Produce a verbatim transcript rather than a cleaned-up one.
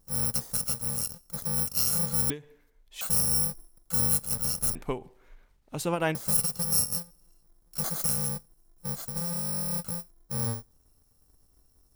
på. Og så var der en